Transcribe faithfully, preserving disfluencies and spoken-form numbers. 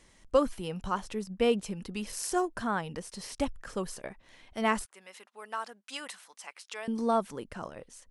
Both the impostors begged him to be so kind as to step closer, and asked him if it were not a beautiful texture and lovely colors.